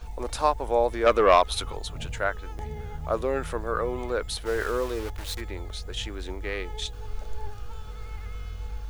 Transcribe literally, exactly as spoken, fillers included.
On the top of all the other obstacles which attracted me, I learned from her own lips very early in the proceedings that she was engaged.